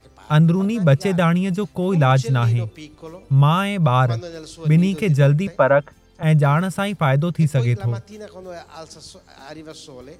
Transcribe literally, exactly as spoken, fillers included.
अंदरूनी बचेदाणीअ जो को इलाज नाहे। माउ ऐं ॿार ॿिन्ही खे जल्दी परख ऐं ॼाण सां ई फ़ाइदो थी सघे थो।